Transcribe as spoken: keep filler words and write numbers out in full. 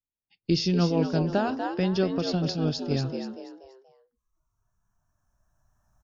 I si no vol cantar, penja'l per Sant Sebastià.